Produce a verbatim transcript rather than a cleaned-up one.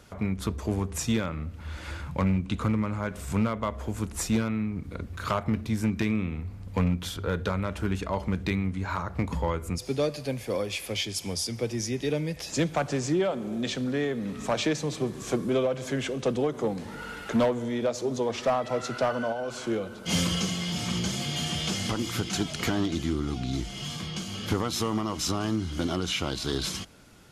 zu provozieren. Und die konnte man halt wunderbar provozieren, gerade mit diesen Dingen. Und äh, dann natürlich auch mit Dingen wie Hakenkreuzen. Was bedeutet denn für euch Faschismus? Sympathisiert ihr damit? Sympathisieren, nicht im Leben. Faschismus bedeutet für mich Unterdrückung. Genau wie das unser Staat heutzutage noch ausführt. Punk vertritt keine Ideologie. Für was soll man auch sein, wenn alles scheiße ist?